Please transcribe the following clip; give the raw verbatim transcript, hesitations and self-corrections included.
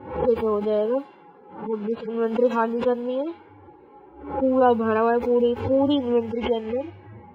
देखो हो जाएगा। जब इन्वेंट्री खाली करनी है, पूरा भरा हुआ है पूरी पूरी इन्वेंट्री के अंदर।